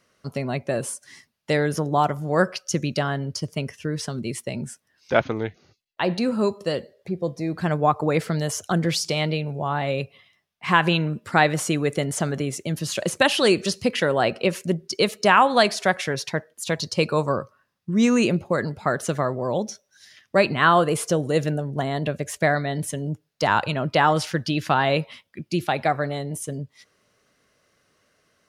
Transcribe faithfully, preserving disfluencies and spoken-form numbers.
something like this, there's a lot of work to be done to think through some of these things. Definitely. I do hope that people do kind of walk away from this understanding why having privacy within some of these infrastructure, especially just picture like if the if DAO-like structures start, start to take over really important parts of our world. Right now, they still live in the land of experiments and DAO, you know, DAOs for DeFi, DeFi governance, and